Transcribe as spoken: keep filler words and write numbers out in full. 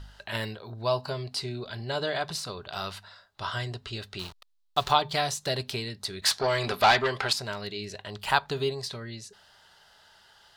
And welcome to another episode of Behind the P F P, a podcast dedicated to exploring the vibrant personalities and captivating stories